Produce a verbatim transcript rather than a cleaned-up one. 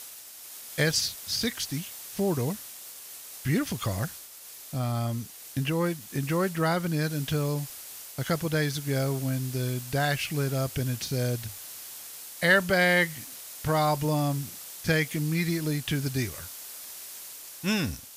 S sixty four-door. Beautiful car. Um, enjoyed enjoyed driving it until a couple of days ago when the dash lit up and it said, airbag problem, take immediately to the dealer. Hmm.